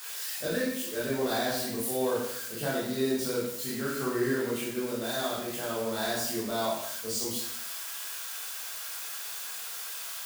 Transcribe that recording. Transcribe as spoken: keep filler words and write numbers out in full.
I think I did want to ask you before we kind of get into to your career and what you're doing now. I did kind of want to ask you about some